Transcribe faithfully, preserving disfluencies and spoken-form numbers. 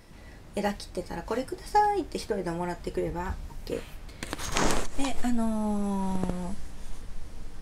枝切ってたらこれくださいって一枝もらってくれば OK で、あのー、